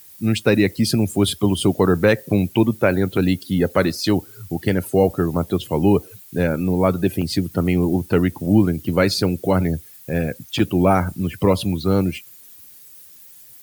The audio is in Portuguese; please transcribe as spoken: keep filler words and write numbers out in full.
não estaria aqui se não fosse pelo seu quarterback, com todo o talento ali que apareceu, o Kenneth Walker, o Matheus falou, é, no lado defensivo também o, o Tariq Woolen, que vai ser um corner é, titular nos próximos anos.